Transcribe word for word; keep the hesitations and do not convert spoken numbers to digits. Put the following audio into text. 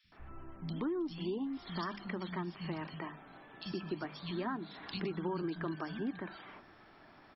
Был день царского концерта, и Себастьян, придворный композитор,